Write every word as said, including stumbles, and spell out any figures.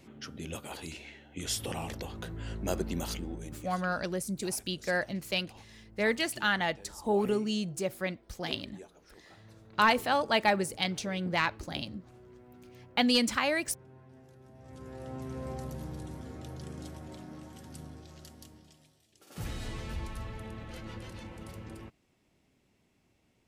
Performer or listen to a speaker and think they're just on a totally different plane. I felt like I was entering that plane. And the entire experience